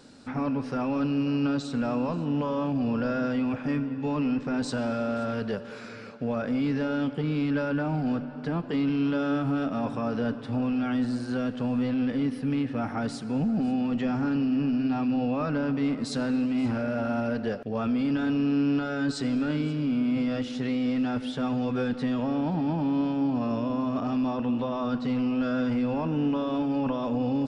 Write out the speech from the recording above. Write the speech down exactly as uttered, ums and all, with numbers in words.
الحرث والنسل والله لا يحب الفساد وإذا قيل له اتق الله أخذته العزة بالإثم فحسبه جهنم ولبئس المهاد ومن الناس من يشري نفسه ابتغاء مرضات الله والله رؤوف